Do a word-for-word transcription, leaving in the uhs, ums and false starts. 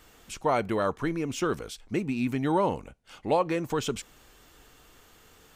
Subscribe to our premium service, maybe even your own. Log in for subscription.